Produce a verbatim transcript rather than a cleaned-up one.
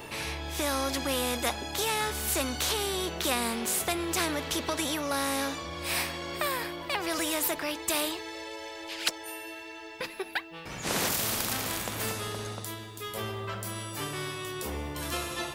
filled with gifts and cake and spend time with people that you love. It really is a great day.